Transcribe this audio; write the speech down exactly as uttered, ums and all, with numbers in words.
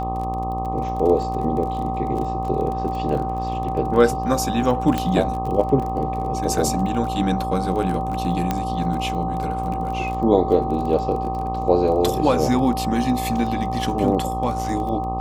Donc, je crois ouais, c'était Milan qui, qui a gagné cette, euh, cette finale, si je dis pas de ouais, non, c'est Liverpool qui gagne. Ah, Liverpool okay, c'est ça, c'est Milan qui mène trois zéro et Liverpool qui a égalisé, qui gagne de tir au but à la fin du match. C'est fou hein, quand même de se dire ça, peut-être trois zéro. trois zéro, t'imagines finale de Ligue des Champions, ouais. trois zéro.